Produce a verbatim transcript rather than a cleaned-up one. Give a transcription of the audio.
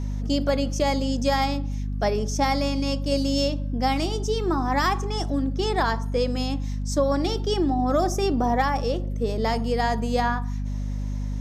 की परीक्षा ली जाए। परीक्षा लेने के लिए गणेश जी महाराज ने उनके रास्ते में सोने की मोहरों से भरा एक थैला गिरा दिया।